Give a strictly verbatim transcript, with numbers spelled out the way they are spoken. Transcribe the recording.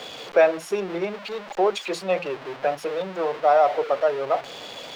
Penicillin की खोज किसने की थी? पेनिसिलिन जो होता है आपको पता ही होगा।